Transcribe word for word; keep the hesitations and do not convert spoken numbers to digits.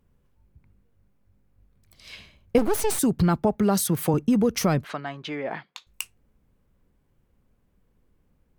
Egusi soup na popular soup for Igbo tribe for Nigeria.